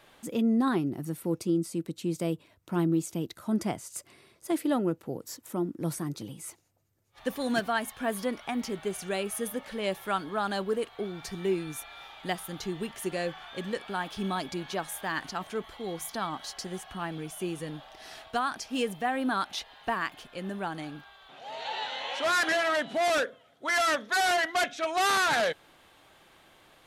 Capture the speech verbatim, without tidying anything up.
in nine of the fourteen Super Tuesday primary state contests. Sophie Long reports from Los Angeles. The former vice president entered this race as the clear front-runner with it all to lose. Less than two weeks ago, it looked like he might do just that after a poor start to this primary season. But he is very much back in the running. So I'm here to report we are very much alive!